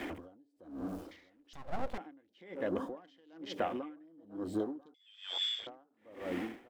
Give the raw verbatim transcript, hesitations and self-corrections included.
أفغانستان شرعات أمريكا بخواش لم اشتعلان من وزروت برأي